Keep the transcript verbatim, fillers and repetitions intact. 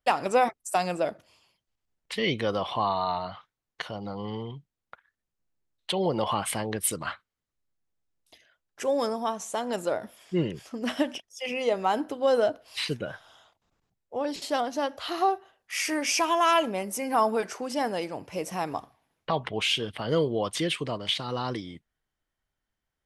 两个字儿，三个字儿？这个的话，可能中文的话三个字吧。中文的话三个字儿。嗯，那这其实也蛮多的。是的。我想一下，它是沙拉里面经常会出现的一种配菜吗？倒不是，反正我接触到的沙拉里